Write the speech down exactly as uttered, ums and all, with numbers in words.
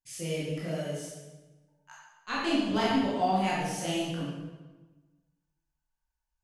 said because I think black people all have the same com